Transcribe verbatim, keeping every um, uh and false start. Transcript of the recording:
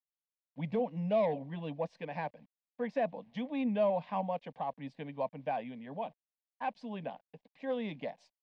We don't know really what's going to happen. For example, do we know how much a property is going to go up in value in year one? Absolutely not. It's purely a guess.